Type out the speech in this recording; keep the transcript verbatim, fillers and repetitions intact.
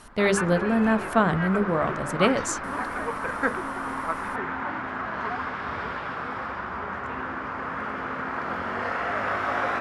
There is little enough fun in the world as it is.